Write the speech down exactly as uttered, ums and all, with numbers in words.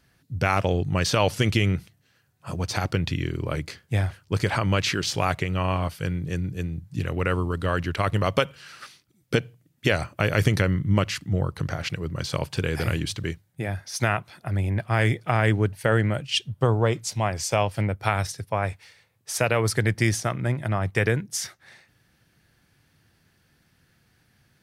battle myself thinking, oh, what's happened to you? Like, yeah. look at how much you're slacking off and in, in, you know, whatever regard you're talking about. But, but yeah, I, I think I'm much more compassionate with myself today than I used to be. Yeah. Snap. I mean, I, I would very much berate myself in the past if I said I was going to do something and I didn't.